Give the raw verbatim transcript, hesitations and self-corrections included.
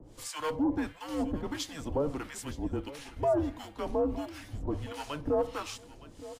Все работает, но, как обычно, не забываем прописывать вот эту маленькую команду из мобильного Майнкрафта,